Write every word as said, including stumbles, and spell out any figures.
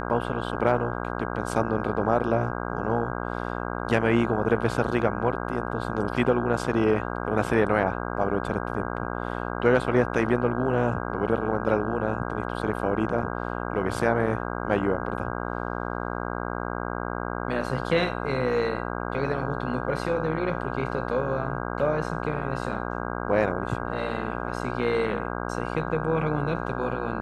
pausa Los Sopranos, que estoy pensando en retomarla o no. Ya me vi como tres veces Rick and Morty, entonces necesito alguna serie, alguna serie nueva para aprovechar este tiempo. ¿Tú de casualidad estáis viendo alguna? ¿Me podrías recomendar alguna? ¿Tenéis tu serie favorita? Lo que sea me, me ayuda, en verdad. Mira, ¿sabes qué? Eh, creo que tenemos gustos muy parecidos de películas porque he visto todas, todas esas que me mencionaste. Bueno, buenísimo. Eh, así que, ¿sabes qué te puedo recomendar? Te puedo recomendar